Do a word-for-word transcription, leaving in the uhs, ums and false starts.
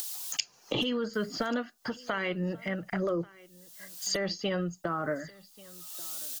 He was the son of Poseidon and Alope, Circe's daughter.